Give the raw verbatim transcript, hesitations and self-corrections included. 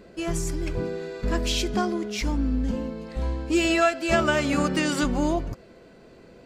Если, как считал ученый, ее делают из букв